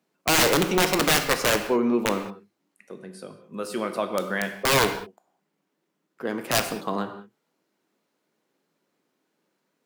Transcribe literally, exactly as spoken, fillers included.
All right, anything else on the basketball side before we move on? Don't think so. Unless you want to talk about Grant. Oh. Grant McCaslin calling.